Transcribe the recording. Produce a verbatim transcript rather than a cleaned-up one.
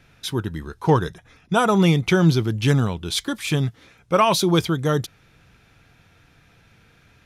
were to be recorded, not only in terms of a general description, but also with regard to